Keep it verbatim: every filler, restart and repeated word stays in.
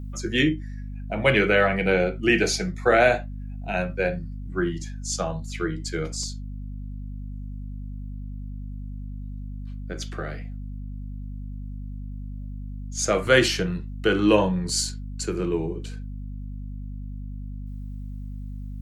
of you. And when you're there, I'm going to lead us in prayer and then read Psalm three to us. Let's pray. Salvation belongs to the Lord.